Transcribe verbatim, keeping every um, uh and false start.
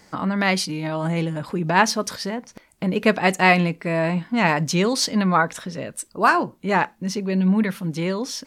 Een ander meisje die al een hele goede basis had gezet. En ik heb uiteindelijk uh, ja, Jills in de markt gezet. Wauw. Ja, dus ik ben de moeder van Jills.